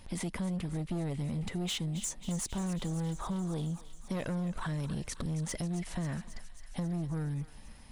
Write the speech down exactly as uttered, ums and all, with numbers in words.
as they come to revere their intuitions, inspired to live wholly their own piety explains every fact, every word,